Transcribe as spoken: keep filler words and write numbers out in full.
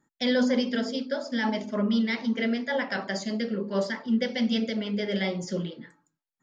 En los eritrocitos, la metformina incrementa la captación de glucosa independientemente de la insulina.